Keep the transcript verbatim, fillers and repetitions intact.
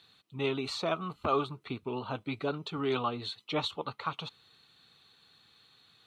Nearly seven thousand people had begun to realize just what a catastrophic